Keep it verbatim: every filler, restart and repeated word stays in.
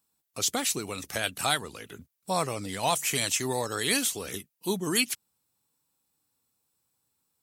especially when it's pad thai related. But on the off chance your order is late, Uber Eats